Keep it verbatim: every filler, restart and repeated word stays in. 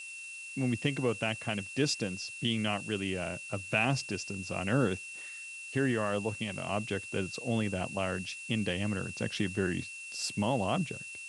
when we think about that kind of distance being not really a, a vast distance on Earth, here you are looking at an object that's only that large in diameter. It's actually a very small object.